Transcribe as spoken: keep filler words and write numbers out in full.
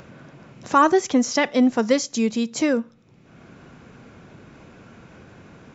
Fathers can step in for this duty too.